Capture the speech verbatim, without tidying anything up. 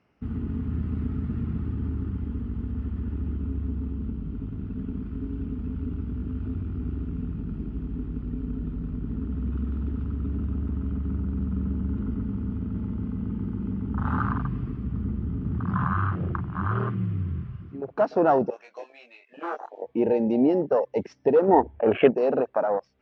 Si buscas un auto que combine lujo y rendimiento extremo, el G T R es para vos.